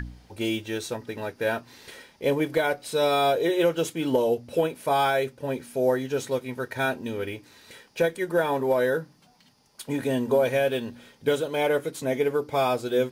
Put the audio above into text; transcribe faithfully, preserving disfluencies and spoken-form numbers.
gauges, something like that. And we've got, uh, it, it'll just be low, zero point five, zero point four. You're just looking for continuity. Check your ground wire. You can go ahead and, it doesn't matter if it's negative or positive.